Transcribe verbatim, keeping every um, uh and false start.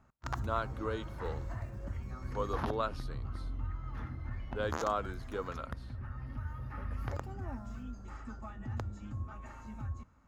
not grateful for the blessings that God has given us.